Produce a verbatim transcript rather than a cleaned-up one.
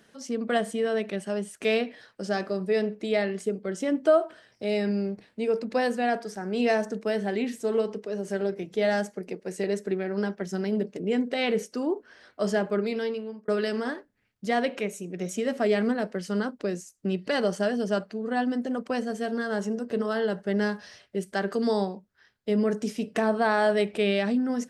Siempre ha sido de que, ¿sabes qué? O sea, confío en ti al cien por ciento. Em, digo, tú puedes ver a tus amigas, tú puedes salir solo, tú puedes hacer lo que quieras porque pues eres primero una persona independiente, eres tú. O sea, por mí no hay ningún problema. Ya de que si decide fallarme la persona, pues ni pedo, ¿sabes? O sea, tú realmente no puedes hacer nada. Siento que no vale la pena estar como eh, mortificada de que, ay, no, es